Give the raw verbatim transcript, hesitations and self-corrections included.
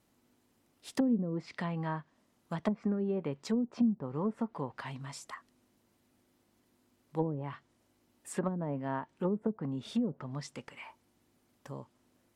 一人の牛飼いが私の家で提灯とろうそくを買いました。坊や、すまないがろうそくに火を灯してくれ、と